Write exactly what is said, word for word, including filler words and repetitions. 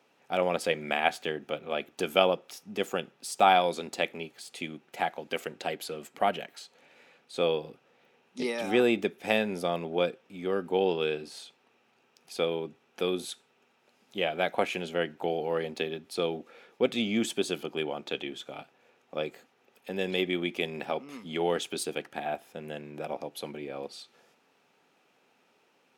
I don't want to say mastered, but like developed different styles and techniques to tackle different types of projects. So yeah. It really depends on what your goal is. So those, yeah, that question is very goal orientated. So what do you specifically want to do, Scott? Like, and then maybe we can help mm. your specific path, and then that'll help somebody else.